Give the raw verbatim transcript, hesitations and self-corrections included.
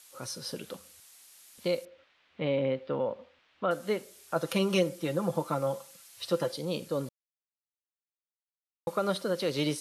フォーカスすると。で、えっと、まあ、で、あと権限っていうのも他の人たちにどんどん、他の人たちが自立